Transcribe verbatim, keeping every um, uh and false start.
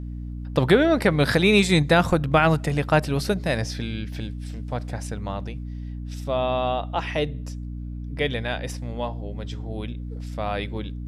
طب قبل ما نكمل خليني يجي ناخذ بعض التعليقات اللي وصلتنا ناس في في البودكاست الماضي. فأحد قال لنا اسمه ما هو مجهول، فيقول